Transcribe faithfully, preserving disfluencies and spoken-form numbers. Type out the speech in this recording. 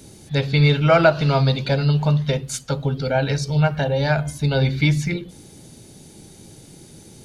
Definir lo latinoamericano en un contexto cultural es una tarea si no difícil,